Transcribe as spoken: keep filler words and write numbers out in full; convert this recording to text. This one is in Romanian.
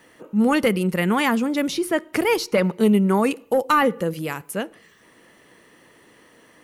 Multe dintre noi ajungem și să creștem în noi o altă viață,